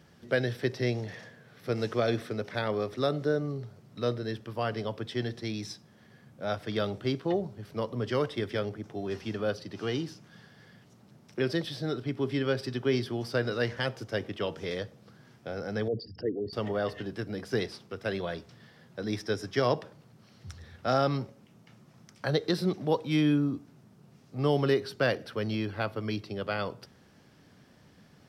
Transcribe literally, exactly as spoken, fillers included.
Benefiting from the growth and the power of London, London is providing opportunities uh, for young people, if not the majority of young people with university degrees. It was interesting that the people with university degrees were all saying that they had to take a job here uh, and they wanted to take one somewhere else, but it didn't exist. But anyway, at least there's a job. Um, and it isn't what you normally expect when you have a meeting about